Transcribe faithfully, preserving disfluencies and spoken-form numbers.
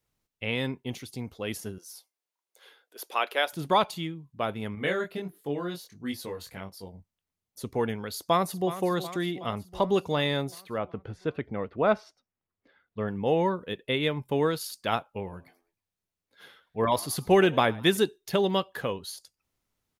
and interesting places. This podcast is brought to you by the American Forest Resource Council, supporting responsible forestry on public lands throughout the Pacific Northwest. Learn more at a m forests dot org. We're also supported by Visit Tillamook Coast,